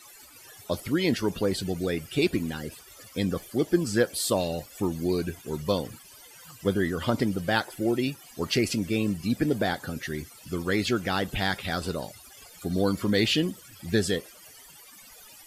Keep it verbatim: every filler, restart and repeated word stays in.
a three inch replaceable blade caping knife, and the flip and zip saw for wood or bone. Whether you're hunting the back forty or chasing game deep in the backcountry, the Razor Guide Pack has it all. For more information, visit